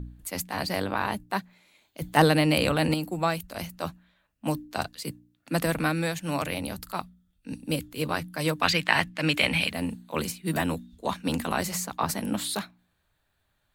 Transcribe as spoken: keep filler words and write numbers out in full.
itsestään selvää, että, että tällainen ei ole niin kuin vaihtoehto, mutta sitten mä törmään myös nuoriin, jotka miettii vaikka jopa sitä, että miten heidän olisi hyvä nukkua, minkälaisessa asennossa.